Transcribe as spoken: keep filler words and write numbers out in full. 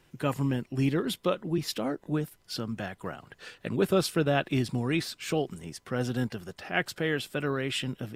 government leaders, but we start with some background. And with us for that is Maurice Schulten. He's president of the Taxpayers Federation of